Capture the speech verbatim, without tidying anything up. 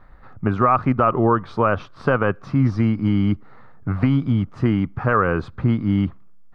Mizrahi.org slash Tzevet, T Z E V E T, Perez, P E